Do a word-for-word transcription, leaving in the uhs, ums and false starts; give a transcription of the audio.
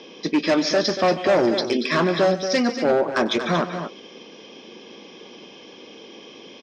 to become certified gold in Canada, Singapore and Japan.